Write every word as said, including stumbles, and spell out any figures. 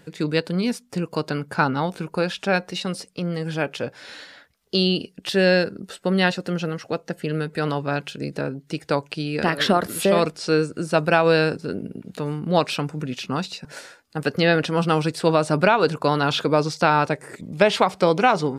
YouTubie to nie jest tylko ten kanał, tylko jeszcze tysiąc innych rzeczy. I czy wspomniałaś o tym, że na przykład te filmy pionowe, czyli te TikToki, tak, shortsy. shortsy zabrały tą młodszą publiczność? Nawet nie wiem, czy można użyć słowa zabrały, tylko ona aż chyba została tak, weszła w to od razu.